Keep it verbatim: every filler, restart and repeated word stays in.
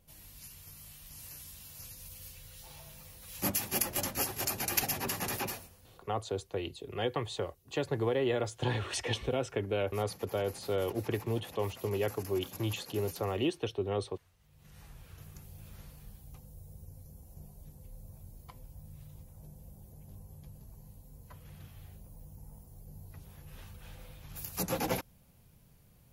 Нация стоите. На этом все. Честно говоря, я расстраиваюсь каждый раз, когда нас пытаются упрекнуть в том, что мы якобы этнические националисты, что для нас вот